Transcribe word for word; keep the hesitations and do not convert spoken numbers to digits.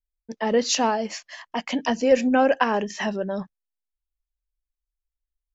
ar y traeth ac yn addurno'r ardd hefo nhw.